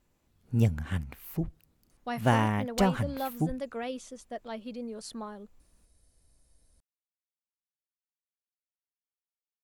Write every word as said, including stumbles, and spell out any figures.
nhận hạnh phúc và trao hạnh phúc.